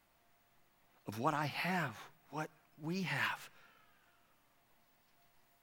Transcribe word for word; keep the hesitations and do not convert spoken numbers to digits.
of what I have, what we have.